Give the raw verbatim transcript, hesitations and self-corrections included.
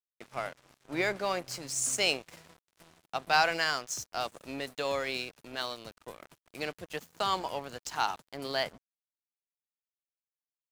part. We are going to sink about an ounce of Midori melon liqueur. You're going to put your thumb over the top and let